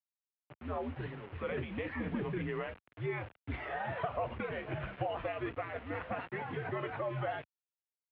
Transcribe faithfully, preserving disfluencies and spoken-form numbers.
No, we're taking over. So that means next week we're going to be here, right? Yeah. Okay. Paul Fabry back. He's going to come back.